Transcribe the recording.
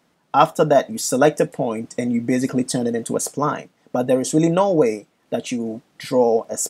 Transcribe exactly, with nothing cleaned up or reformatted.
After that, you select a point and you basically turn it into a spline. But there is really no way that you draw a spline